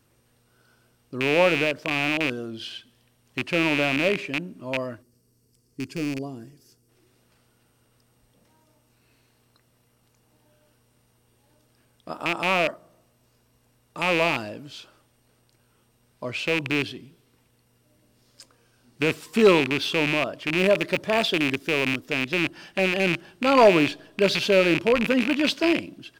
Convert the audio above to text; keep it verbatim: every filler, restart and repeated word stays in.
The reward of that final is eternal damnation or eternal life. Our, our lives are so busy. They're filled with so much. And we have the capacity to fill them with things. And, and, and not always necessarily important things, but just things.